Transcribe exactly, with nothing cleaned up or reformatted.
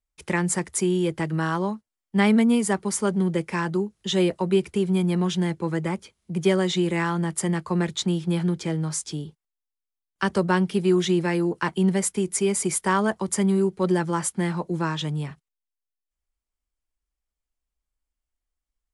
transakcií je tak málo, najmenej za poslednú dekádu, že je objektívne nemožné povedať, kde leží reálna cena komerčných nehnuteľností. A to banky využívajú a investície si stále oceňujú podľa vlastného uváženia.